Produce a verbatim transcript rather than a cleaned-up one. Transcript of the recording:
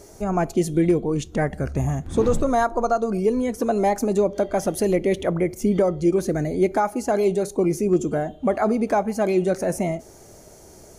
हम आज की इस वीडियो को स्टार्ट करते हैं। सो so, दोस्तों मैं आपको बता दूं Realme एक्स सेवन मैक्स में जो अब तक का सबसे latest update C point zero seven है, ये काफ़ी सारे यूजर्स को रिसीव हो चुका है। बट अभी भी काफ़ी सारे यूजर्स ऐसे हैं